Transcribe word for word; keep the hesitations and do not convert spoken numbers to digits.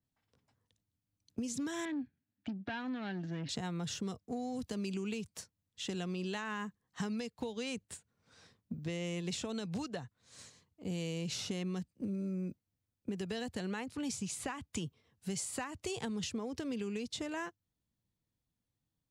מזמן דיברנו על זה. שהמשמעות המילולית של המילה המקורית בלשון הבודה, שמדברת על מיינדפולנס, היא סאטי, וסאטי, המשמעות המילולית שלה